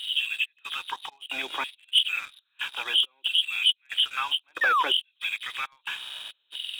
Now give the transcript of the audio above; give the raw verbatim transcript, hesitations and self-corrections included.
of the proposed new Prime Minister. The result is last night's announcement by President Rene Preval